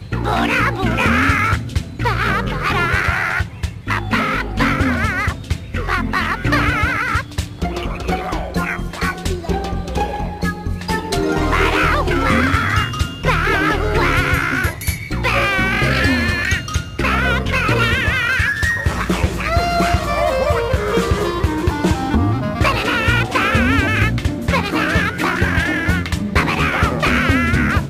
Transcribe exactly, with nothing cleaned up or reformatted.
Bora, bora! Ba, bara, ba, ba, ba, ba, ba, ba. Baraua, baua, ba, ba, bara. Ba-da-da-ba, ba-da-da-ba, ba-ba-da-ba.